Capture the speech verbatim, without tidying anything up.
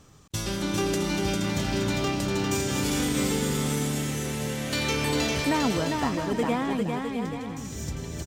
Now we're back with the gang.